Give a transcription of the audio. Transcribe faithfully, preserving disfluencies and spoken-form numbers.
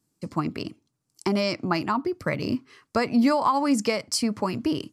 to point B. And it might not be pretty, but you'll always get to point B.